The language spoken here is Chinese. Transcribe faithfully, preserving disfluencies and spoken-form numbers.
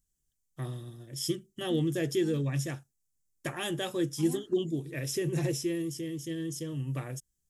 啊，行，那我们再接着玩下，答案待会集中好呀，公布。哎，现在先先先先，我们把